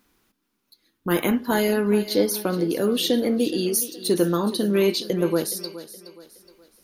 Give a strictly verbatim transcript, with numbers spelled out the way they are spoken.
My empire reaches from the ocean in the east to the mountain ridge in the west.